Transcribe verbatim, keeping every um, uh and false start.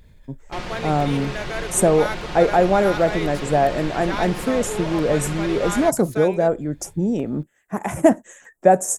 Um, so I, I want to recognize that, and I'm I'm curious to you as you as you also build out your team. That's